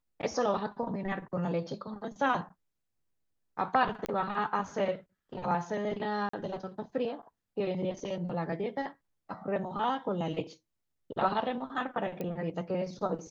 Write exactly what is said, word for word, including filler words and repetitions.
Eso lo vas a combinar con la leche condensada. Aparte, vas a hacer la base de la, de la torta fría, que vendría siendo la galleta remojada con la leche. La vas a remojar para que la galleta quede suavecita.